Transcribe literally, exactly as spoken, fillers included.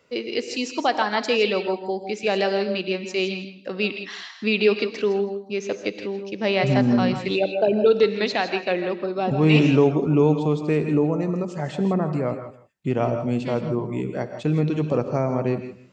इ इस चीज़ को बताना चाहिए लोगों को किसी अलग-अलग मीडियम से वी वीडियो के थ्रू, ये सब के थ्रू कि भाई ऐसा था हुँ। इसीलिए अब कर लो दिन में शादी कर लो कोई बात वही नहीं। लोग लोग सोचते लोगों ने मतलब फैशन बना दिया कि रात में ही हुँ, शादी हुँ। होगी। एक्चुअल में तो जो प्रथा हमारे